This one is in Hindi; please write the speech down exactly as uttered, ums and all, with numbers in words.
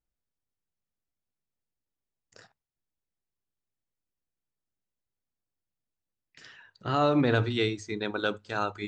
हाँ, मेरा भी यही सीन है। मतलब क्या अभी